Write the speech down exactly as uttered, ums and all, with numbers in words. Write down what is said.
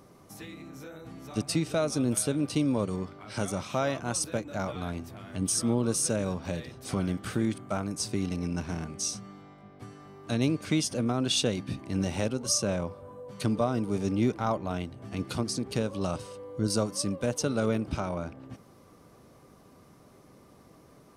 The two thousand seventeen model has a higher aspect outline and smaller sail head for an improved balance feeling in the hands. An increased amount of shape in the head of the sail, combined with a new outline and constant curve luff, results in better low-end power